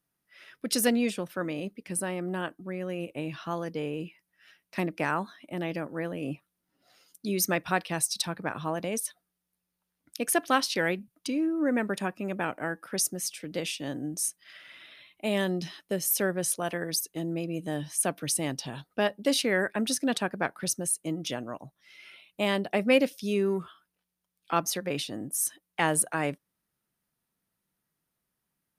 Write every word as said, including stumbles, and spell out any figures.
which is unusual for me because I am not really a holiday kind of gal, and I don't really use my podcast to talk about holidays. Except last year, I do remember talking about our Christmas traditions and the service letters and maybe the Sub for Santa. But this year, I'm just going to talk about Christmas in general. And I've made a few observations as I've